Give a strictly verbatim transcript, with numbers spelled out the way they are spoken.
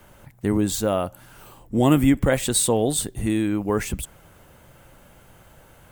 There was uh, one of you precious souls who worships